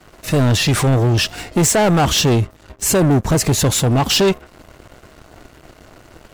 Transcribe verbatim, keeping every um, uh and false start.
fait un chiffon rouge. Et ça a marché. Seul ou presque sur son marché,